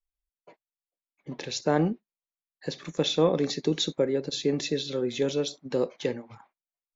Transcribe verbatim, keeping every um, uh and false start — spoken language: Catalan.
Mentrestant, és professor a l'Institut Superior de Ciències Religioses de Gènova.